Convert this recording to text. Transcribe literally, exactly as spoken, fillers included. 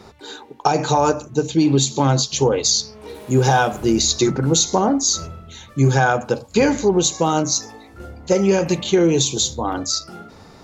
I call it the three response choice. You have the stupid response, you have the fearful response, then you have the curious response.